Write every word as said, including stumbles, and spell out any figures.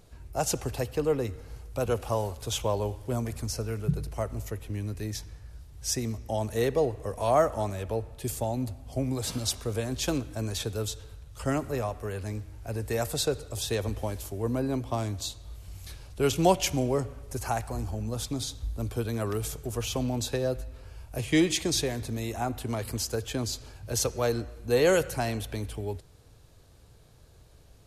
That's a particularly bitter pill to swallow when we consider that the Department for Communities seem unable or are unable to fund homelessness prevention initiatives currently operating at a deficit of seven point four million pounds. There's much more to tackling homelessness than putting a roof over someone's head. A huge concern to me and to my constituents is that while they are at times being told